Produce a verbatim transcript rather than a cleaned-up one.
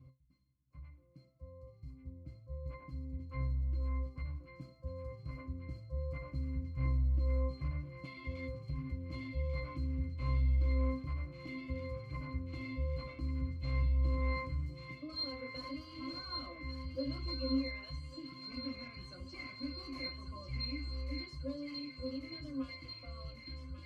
We hope you can hear us. We've been having some technical difficulties. We just really, we need another microphone.